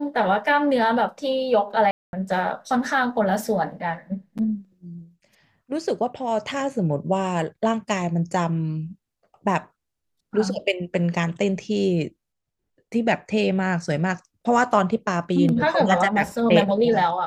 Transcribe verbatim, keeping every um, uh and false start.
แต่ว่ากล้ามเนื้อแบบที่ยกอะไรมันจะค่อนข้างคนละส่วนกันอืมรู้สึกว่าพอถ้าสมมติว่าร่างกายมันจำแบบรู้สึกค่ะเป็นเป็นการเต้นที่ที่แบบเท่มากสวยมากเพราะว่าตอนที่ปาไปอืยืนดูเขามถ้าเกิดแบบว่า ก็จะแบบ muscle เป๊ะ memory มากแล้วอ่ะ